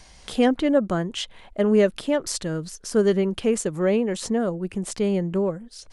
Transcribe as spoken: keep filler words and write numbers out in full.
camped in a bunch, and we have camp stoves so that in case of rain or snow, we can stay indoors.